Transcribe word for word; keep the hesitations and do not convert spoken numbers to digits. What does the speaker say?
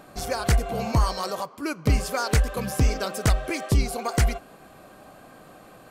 Je vais arrêter pour maman, le rap le bis, je vais arrêter comme Zidane. C'est ta bêtise, on va éviter.